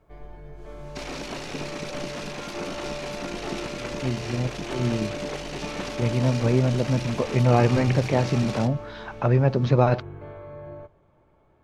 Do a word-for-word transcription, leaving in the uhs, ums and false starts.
Exactly. लेकिन अब वही मतलब मैं तुमको इन्वायरमेंट का क्या सीन बताऊं। अभी मैं तुमसे बात